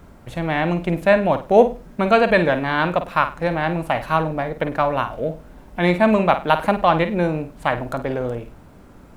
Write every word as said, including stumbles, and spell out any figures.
ใช่ไหมมึงกินเส้นหมดปุ๊บมันก็จะเป็นเหลือน้ำกับผักใช่ไหมมึงใส่ข้าวลงไปเป็นเกาเหลาอันนี้แค่มึงแบบรัดขั้นตอนนิดนึงใส่ลงกันไปเลย